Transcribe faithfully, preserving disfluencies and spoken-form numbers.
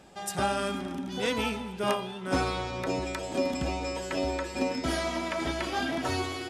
تن نمیدانم